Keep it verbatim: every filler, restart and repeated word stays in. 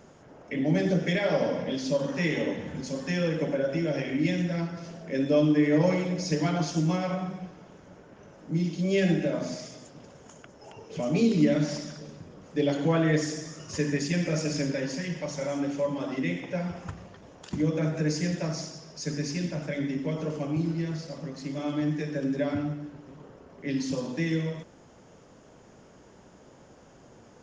el momento esperado, el sorteo, el sorteo de cooperativas de vivienda, en donde hoy se van a sumar mil quinientas familias, de las cuales setecientas sesenta y seis pasarán de forma directa y otras setecientas treinta y cuatro familias aproximadamente tendrán el sorteo